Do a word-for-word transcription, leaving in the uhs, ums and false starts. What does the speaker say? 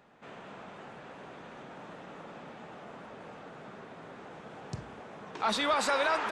Así vas adelante.